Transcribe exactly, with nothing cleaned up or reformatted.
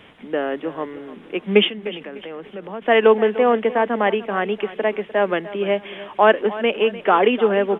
जो हम एक मिशन पे निकलते हैं, उसमें बहुत सारे लोग मिलते हैं, उनके साथ हमारी कहानी किस तरह किस तरह बनती है। और उसमें एक गाड़ी जो है वो